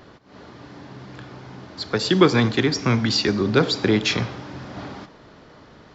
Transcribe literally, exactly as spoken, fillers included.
Спасибо за интересную беседу. До встречи.